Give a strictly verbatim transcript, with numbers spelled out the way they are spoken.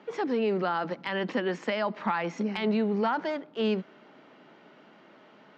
something you love and it's at a sale price, yeah. and you love it even